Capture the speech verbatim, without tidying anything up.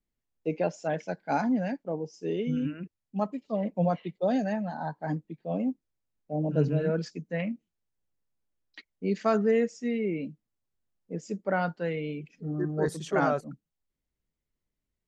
ter que assar essa carne, né, para você e uhum. uma picanha, uma picanha, né, a carne de picanha, é uma das uhum. melhores que tem, e fazer esse esse prato aí, um esse outro churrasco. Prato.